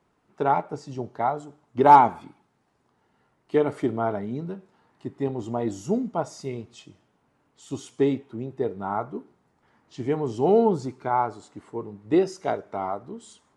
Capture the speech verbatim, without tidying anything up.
Trata-se de um caso grave. Quero afirmar ainda que temos mais um paciente suspeito internado, tivemos onze casos que foram descartados